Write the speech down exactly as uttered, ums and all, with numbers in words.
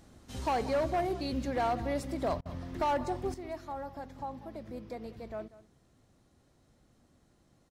হয় দেওবাৰে দিনজোৰা বিস্তৃত কাৰ্যসূচীৰে হাওৰাঘাট শংকৰদেৱ বিদ্যা নিকেতন